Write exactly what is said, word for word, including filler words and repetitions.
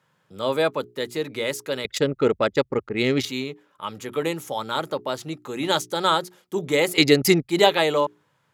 नव्या पत्त्याचेर gas connection करपाच्या प्रक्रियेविशीं आमचेकडेन फोनार तपासणी करिनासतनाच तूं गॅस एजन्सींत कित्याक आयलो?